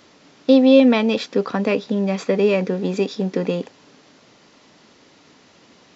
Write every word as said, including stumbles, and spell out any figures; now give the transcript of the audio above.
A V A managed to contact him yesterday and to visit him today